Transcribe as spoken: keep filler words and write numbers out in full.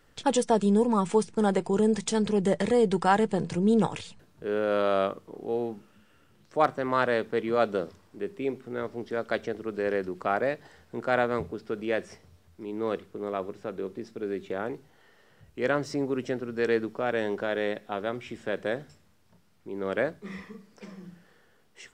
Acesta din urmă a fost până de curând centru de reeducare pentru minori. O foarte mare perioadă de timp noi am funcționat ca centru de reeducare, în care aveam custodiați minori până la vârsta de optsprezece ani. Eram singurul centru de reeducare în care aveam și fete minore. Și